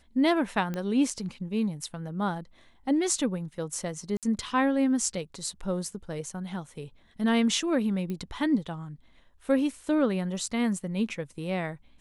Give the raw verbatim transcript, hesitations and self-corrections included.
never found the least inconvenience from the mud, and Mister Wingfield says it is entirely a mistake to suppose the place unhealthy, and I am sure he may be depended on, for he thoroughly understands the nature of the air,